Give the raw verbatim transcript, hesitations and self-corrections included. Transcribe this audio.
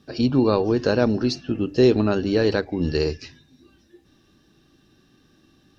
Hiru gauetara murriztu dute egonaldia erakundeek.